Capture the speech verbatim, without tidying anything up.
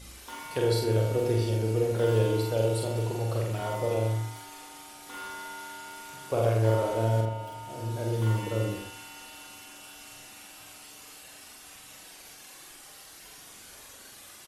que lo estuviera protegiendo, pero en realidad lo estaba usando como carnada para, para agarrar a, a, al innombrable.